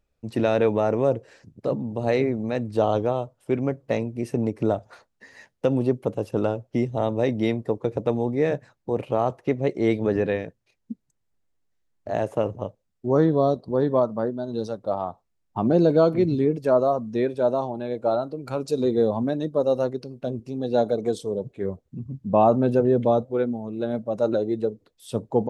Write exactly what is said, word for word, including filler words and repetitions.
चिल्ला रहे हो बार बार। तब भाई मैं जागा, फिर मैं टैंकी से निकला। तब मुझे पता चला कि हाँ भाई गेम कब का खत्म हो गया है, और रात के भाई एक बज रहे हैं। ऐसा था। वही बात वही बात भाई, मैंने जैसा कहा, हमें लगा कि हम्म। लेट ज्यादा देर ज्यादा होने के कारण तुम घर चले गए हो, हमें नहीं पता था कि तुम टंकी में जा करके सो रखे हो। हम्म। बाद में जब ये बात पूरे मोहल्ले में पता लगी, जब सबको